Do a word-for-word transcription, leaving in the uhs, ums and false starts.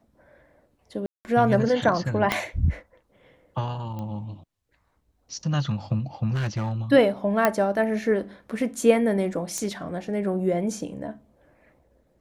就不知道里面的能不能长出来。彩色的哦，是那种红红辣椒吗？对，红辣椒，但是是不是尖的那种细长的，是那种圆形的。